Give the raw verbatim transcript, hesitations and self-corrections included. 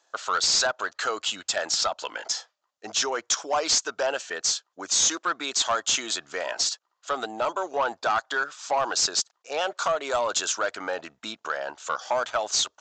for a separate Co Q ten supplement. Enjoy twice the benefits with SuperBeets Heart Chews Advanced from the number one doctor, pharmacist, and cardiologist recommended beet brand for heart health support.